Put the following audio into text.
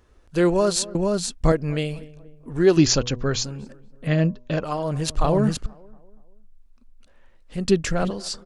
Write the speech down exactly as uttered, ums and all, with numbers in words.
There was, was, pardon me, really such a person, and at all in his power? Hinted Traddles.